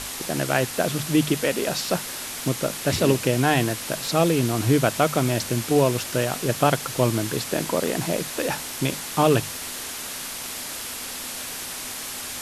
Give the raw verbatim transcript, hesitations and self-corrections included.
mitä ne väittää susta Wikipediassa. Mutta tässä lukee näin, että Salin on hyvä takamiesten puolustaja ja tarkka kolmen pisteen korien heittäjä. Niin alle